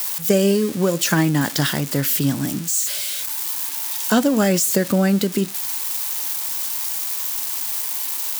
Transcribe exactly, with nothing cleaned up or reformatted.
they will try not to hide their feelings. Otherwise, they're going to be